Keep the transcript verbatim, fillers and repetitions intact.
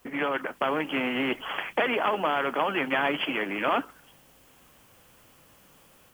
ပြီးတော့ပတ်ဝန်းကျင်ရေးအဲ့ဒီအောက်မှာတော့ခေါင်းစဉ်အများကြီးရှိတယ်လीနော်